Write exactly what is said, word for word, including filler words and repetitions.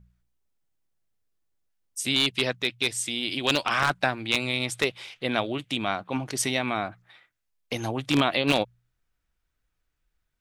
Sí, fíjate que sí. Y bueno, ah, también en este, en la última, ¿cómo que se llama? En la última, eh, no.